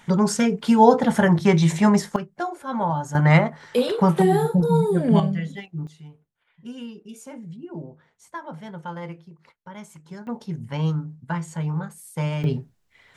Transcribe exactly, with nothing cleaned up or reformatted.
Eu não sei que outra franquia de filmes foi tão famosa, né, quanto quanto Harry Potter, Então. gente. E e você viu, você estava vendo, Valéria, que parece que ano que vem vai sair uma série.